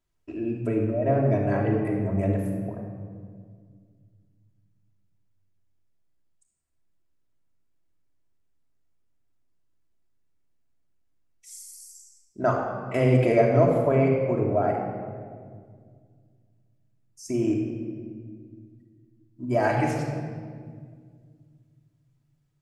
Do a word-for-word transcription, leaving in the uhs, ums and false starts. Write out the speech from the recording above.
El primero en ganar el, el Mundial de Fútbol. No, el que ganó fue Uruguay. Sí, ya que eso,